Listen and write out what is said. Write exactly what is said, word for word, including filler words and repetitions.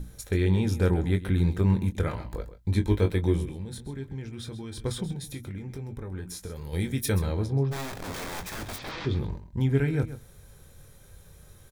Состояние здоровья Клинтон и Трампа. Депутаты Госдумы спорят между собой о способности Клинтон управлять страной, ведь она, возможно, невероятна.